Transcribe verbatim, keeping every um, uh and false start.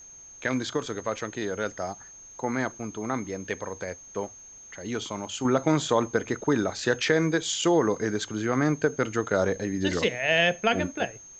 che è un discorso che faccio anche io in realtà, come appunto un ambiente protetto. Cioè io sono sulla console perché quella si accende solo ed esclusivamente per giocare ai videogiochi. Sì, sì, è plug and play.